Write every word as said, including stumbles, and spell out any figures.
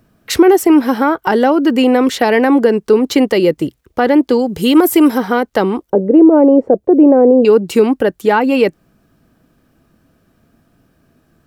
लक्ष्मणसिंहः अलौद् दीनं शरणं गन्तुं चिन्तयति, परन्तु भीमसिंहः तं अग्रिमाणि सप्त दिनानि योद्धुं प्रत्याययत्।